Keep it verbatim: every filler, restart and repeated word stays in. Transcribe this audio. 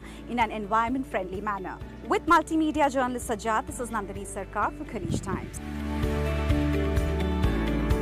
in an environment-friendly manner. With multimedia journalist Sajjad, this is Nandini Sarkar for Khaleej Times.